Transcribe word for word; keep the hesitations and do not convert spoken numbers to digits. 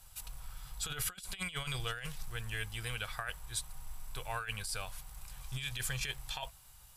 So the first thing you want to learn when you're dealing with the heart is to orient yourself. You need to differentiate top